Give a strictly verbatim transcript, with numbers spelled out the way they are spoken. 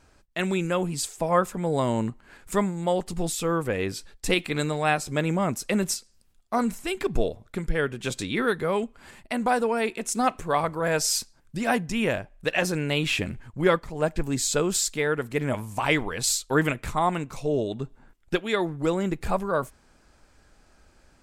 And we know he's far from alone from multiple surveys taken in the last many months. And it's unthinkable compared to just a year ago. And by the way, it's not progress. The idea that as a nation, we are collectively so scared of getting a virus or even a common cold that we are willing to cover our